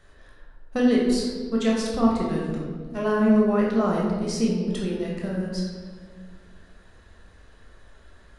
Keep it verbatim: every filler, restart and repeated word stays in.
Her lips were just parted over them, allowing the white line to be seen between their curves.